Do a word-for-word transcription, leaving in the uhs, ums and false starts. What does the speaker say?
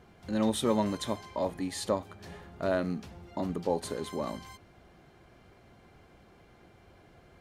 and then also along the top of the stock um, on the bolter as well.